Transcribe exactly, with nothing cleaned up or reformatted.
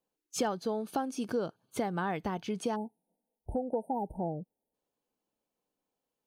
教宗方济各在马耳大之家通过话筒